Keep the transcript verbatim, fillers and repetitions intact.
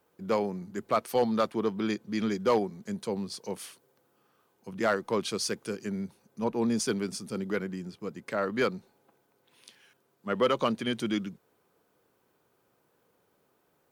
down, the platform that would have been laid down in terms of of the agriculture sector in not only in Saint Vincent and the Grenadines, but the Caribbean. My brother continued to do